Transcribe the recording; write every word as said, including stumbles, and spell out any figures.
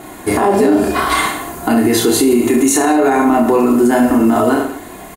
हजुर अनि त्यसपछि त्यति साह्रो आमा बोल्न त जान्नुहुन्न होला